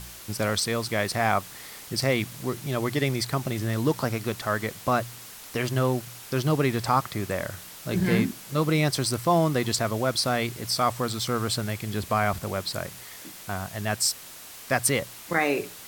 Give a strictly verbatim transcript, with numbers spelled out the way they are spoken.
that our sales guys have is, hey, we're you know we're getting these companies and they look like a good target, but there's no there's nobody to talk to there. Like mm-hmm. they nobody answers the phone. They just have a website. It's software as a service, and they can just buy off the website, uh, and that's that's it. Right.